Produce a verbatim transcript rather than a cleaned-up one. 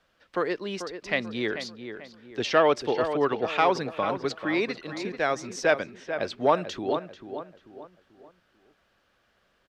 For at least For at ten least years. ten years. The Charlottesville the Affordable Housing Fund was created in two thousand seven as one tool